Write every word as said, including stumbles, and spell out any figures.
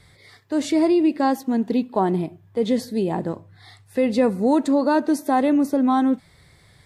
तो शहरी विकास मंत्री कौन है? तेजस्वी यादव। फिर जब वोट होगा तो सारे मुसलमान